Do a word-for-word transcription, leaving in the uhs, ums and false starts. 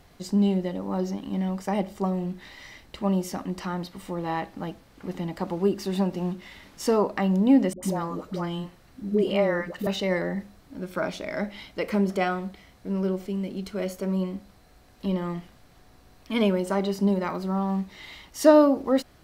just knew that it wasn't, you know, because I had flown twenty something times before that, like within a couple weeks or something. So I knew the smell of the plane, the air, the fresh air, the fresh air that comes down from the little thing that you twist. I mean, you know, anyways, I just knew that was wrong. So we're